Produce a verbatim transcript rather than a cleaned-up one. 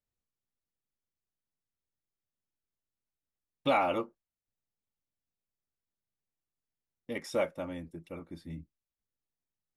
Claro, exactamente, claro que sí.